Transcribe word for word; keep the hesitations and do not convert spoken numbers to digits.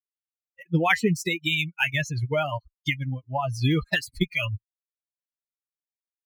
the Washington State game, I guess, as well, given what Wazoo has become.